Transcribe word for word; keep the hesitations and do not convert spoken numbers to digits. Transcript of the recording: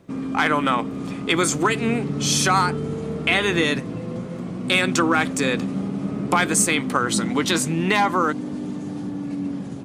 I don't know. It was written, shot, edited, and directed by the same person, which is never